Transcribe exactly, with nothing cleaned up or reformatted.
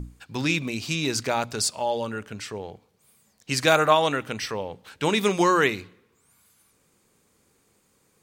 Believe me, he has got this all under control. He's got it all under control. Don't even worry.